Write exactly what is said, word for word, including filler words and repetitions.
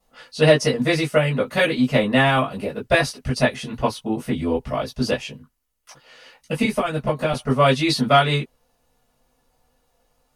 So head to invisiframe dot co dot U K now and get the best protection possible for your prized possession. If you find the podcast provides you some value,